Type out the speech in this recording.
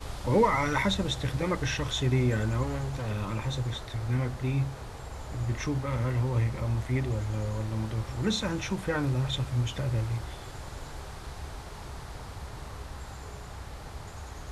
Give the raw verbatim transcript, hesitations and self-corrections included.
وهو على حسب استخدامك الشخصي ليه، يعني هو انت على حسب استخدامك ليه بتشوف بقى هل هو هيبقى مفيد ولا ولا مضر، ولسه هنشوف يعني اللي هيحصل في المستقبل ايه.